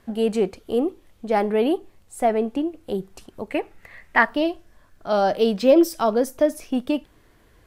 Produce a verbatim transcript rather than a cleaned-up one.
Gazette in January seventeen এইটি। ওকে, তাকে এই James Augustus হিকে